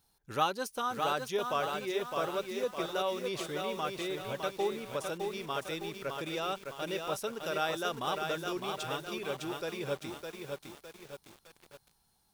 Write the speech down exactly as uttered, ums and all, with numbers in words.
રાજસ્થાન રાજ્ય પાર્ટીએ પર્વતીય કિલ્લાઓની શ્રેણી માટે ઘટકોની પસંદગી માટેની પ્રક્રિયા અને પસંદ કરાયેલા માપદંડોની ઝાંખી રજૂ કરી હતી.